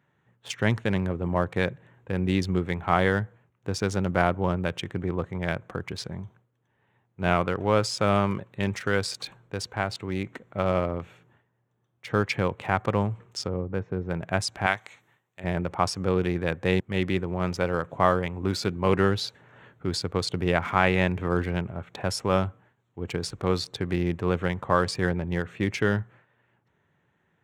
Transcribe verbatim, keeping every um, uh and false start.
strengthening of the market, then these moving higher, this isn't a bad one that you could be looking at purchasing. Now, there was some interest this past week of Churchill Capital. So this is an S PAC, and the possibility that they may be the ones that are acquiring Lucid Motors, who's supposed to be a high-end version of Tesla, which is supposed to be delivering cars here in the near future.